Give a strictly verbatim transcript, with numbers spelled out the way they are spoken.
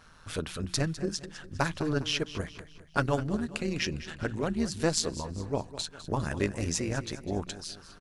suffered from tempest, battle, and shipwreck, and on one occasion had run his vessel on the rocks while in Asiatic waters.